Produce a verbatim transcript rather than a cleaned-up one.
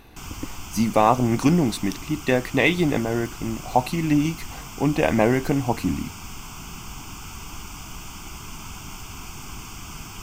Sie waren Gründungsmitglied der Canadian American Hockey League und der American Hockey League.